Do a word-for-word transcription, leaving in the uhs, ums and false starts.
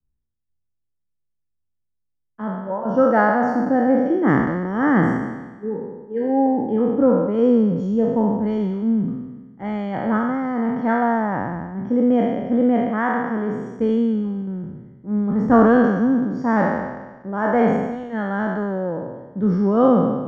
A avó jogava açúcar refinado, mas eu eu eu provei um dia, eu comprei um, eh, lá na naquela naquele mer aquele mercado que eles têm um um restaurante junto, sabe, lá da esquina lá do do João.